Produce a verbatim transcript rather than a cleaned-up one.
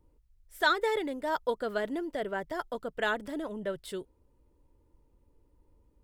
సాధారణంగా ఒక వర్ణం తర్వాత ఒక ప్రార్థన ఉండొచ్చు.